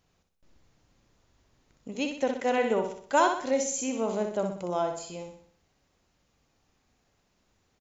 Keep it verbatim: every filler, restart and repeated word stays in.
виктор королев как красиво в этом платье